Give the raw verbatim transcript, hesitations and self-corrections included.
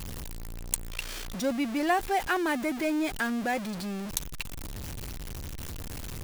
Dzobibi la ƒe amadede nye aŋgbaɖiɖi.